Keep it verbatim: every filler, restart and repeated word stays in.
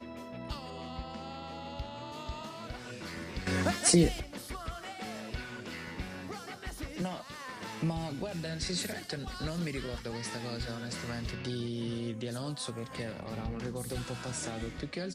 Sì. No, ma guarda, sinceramente n- non mi ricordo questa cosa, onestamente, di, di Alonso perché ora ho un ricordo un po' passato. Più che altro